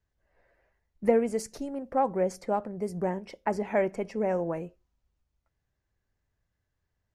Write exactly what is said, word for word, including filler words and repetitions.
There is a scheme in progress to open this branch as a heritage railway.